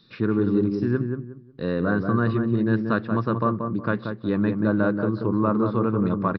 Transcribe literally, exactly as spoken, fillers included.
Aşırı beceriksizim. Ee, ben sana şimdi yine saçma sapan birkaç yemekle alakalı sorular da sorarım yapar.